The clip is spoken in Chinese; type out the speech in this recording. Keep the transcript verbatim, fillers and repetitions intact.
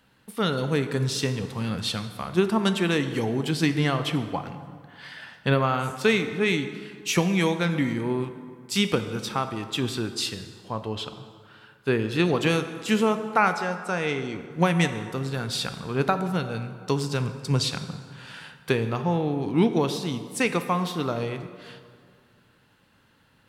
部分人会跟仙有同样的想法，就是他们觉得游就是一定要去玩，你知道吗？所以所以穷游跟旅游基本的差别就是钱花多少。对，其实我觉得就是说大家在外面的人都是这样想的，我觉得大部分人都是这么这么想的。对，然后如果是以这个方式来